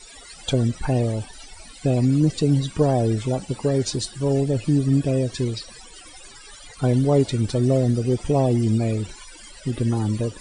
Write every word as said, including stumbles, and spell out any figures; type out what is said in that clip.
turned pale, there knitting his brows like the greatest of all the heathen deities. "I am waiting to learn the reply you made," he demanded.